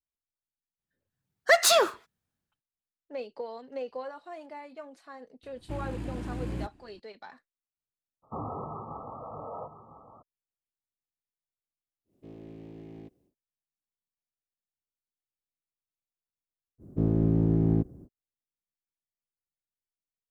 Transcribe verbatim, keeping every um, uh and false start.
美国美国的话，应该用餐就出外用餐会比较贵，对吧？